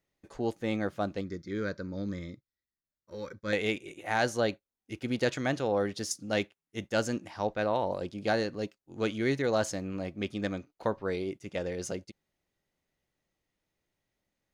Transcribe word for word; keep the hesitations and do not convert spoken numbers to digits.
cool thing or fun thing to do at the moment, or but it, it has like it could be detrimental or just like it doesn't help at all. Like you got to like what you read your lesson, like making them incorporate together is like